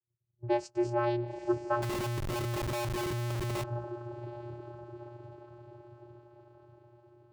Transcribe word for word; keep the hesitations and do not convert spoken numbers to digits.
This design would not